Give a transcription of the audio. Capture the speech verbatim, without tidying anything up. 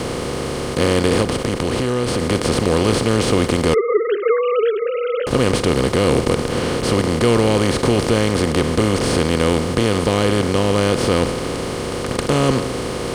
and it helps people hear us and gets us more listeners so we can go. I mean, I'm still going to go, but so we can go to all these cool things and get booths and, you know, be invited and all that. So, um,